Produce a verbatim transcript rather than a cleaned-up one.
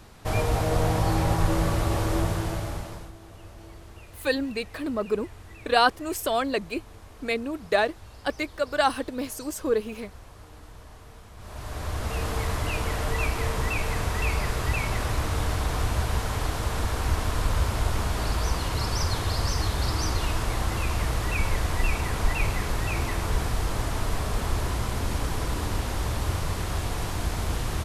Film ਦੇਖਣ ਮਗਰੋਂ ਰਾਤ ਨੂੰ ਸੌਣ ਲੱਗੇ ਮੈਨੂੰ ਡਰ ਅਤੇ ਘਬਰਾਹਟ ਮਹਿਸੂਸ ਹੋ ਰਹੀ ਹੈ।